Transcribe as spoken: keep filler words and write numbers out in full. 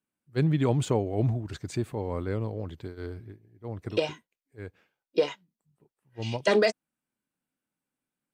vanvittig omsorg og omhu, der skal til for at lave noget ordentligt. Øh, et ordentligt kan du, ja. Øh, ja. Hvor, hvor, der er en masse